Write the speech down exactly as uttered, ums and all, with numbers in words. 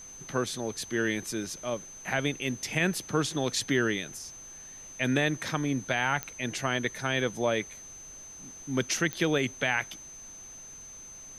personal experiences of having intense personal experience and then coming back and trying to kind of like matriculate back